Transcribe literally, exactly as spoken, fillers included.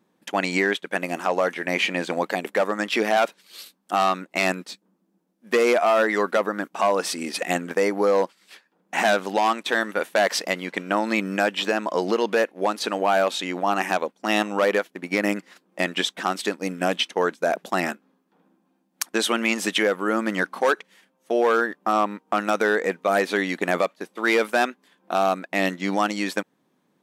twenty years, depending on how large your nation is and what kind of government you have. Um, and they are your government policies, and they will have long-term effects, and you can only nudge them a little bit once in a while, so you want to have a plan right at the beginning and just constantly nudge towards that plan. This one means that you have room in your court for um, another advisor. You can have up to three of them, um, and you want to use them